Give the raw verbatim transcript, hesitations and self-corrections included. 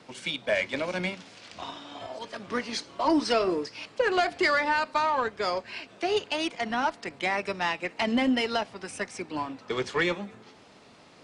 feed bag, you know what I mean? Oh, the British bozos. They left here a half hour ago. They ate enough to gag a maggot, and then they left with a sexy blonde. There were three of them?